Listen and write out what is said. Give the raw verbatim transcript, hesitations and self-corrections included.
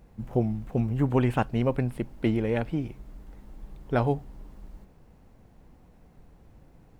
ผมผมอยู่บริษัทนี้มาเป็นสิบปีเลยอะพี่แล้ว